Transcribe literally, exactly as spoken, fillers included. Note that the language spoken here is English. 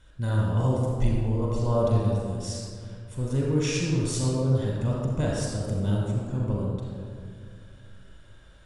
Now all the people applauded at this, for they were sure Solomon had got the best of the man from Cumberland.